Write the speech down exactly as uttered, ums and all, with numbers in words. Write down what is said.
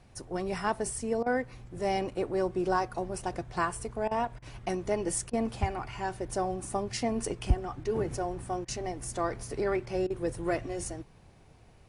When you have a sealer, then it will be like almost like a plastic wrap, and then the skin cannot have its own functions. It cannot do its own function and starts to irritate with redness and